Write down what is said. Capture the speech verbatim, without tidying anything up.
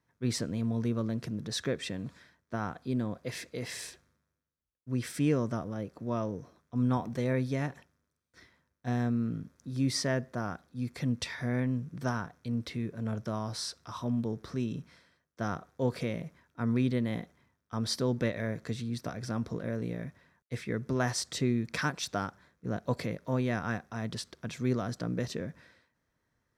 recently, and we'll leave a link in the description, that, you know, if if we feel that, like, well, I'm not there yet, um, you said that you can turn that into an ardas, a humble plea, that, okay, I'm reading it, I'm still bitter, because you used that example earlier. If you're blessed to catch that, be like, okay, oh yeah, I, I just I just realized I'm bitter.